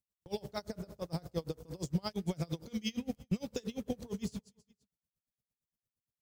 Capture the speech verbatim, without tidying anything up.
colocar que a deputada Raquel, o deputado Osmar e o governador Camilo não teriam compromisso